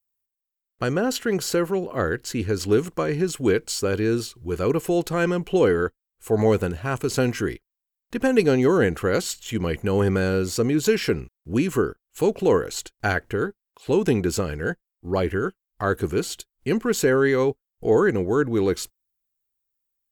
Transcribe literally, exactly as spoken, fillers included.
By mastering several arts, he has lived by his wits, that is, without a full-time employer, for more than half a century. Depending on your interests, you might know him as a musician, weaver, folklorist, actor, clothing designer, writer, archivist, impresario, or, in a word we'll explain,